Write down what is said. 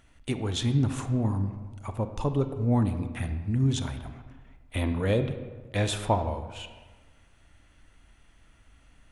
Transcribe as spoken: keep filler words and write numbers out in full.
It was in the form of a public warning and news item, and read as follows.